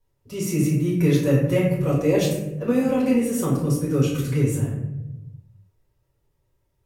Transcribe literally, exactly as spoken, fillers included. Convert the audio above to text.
Notícias e dicas da DECO Proteste, a maior organização de consumidores portuguesa.